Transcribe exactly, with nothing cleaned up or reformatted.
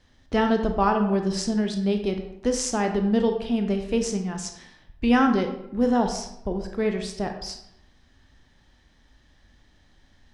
Down at the bottom were the sinners naked. This side, the middle, came they facing us. Beyond it, with us, but with greater steps.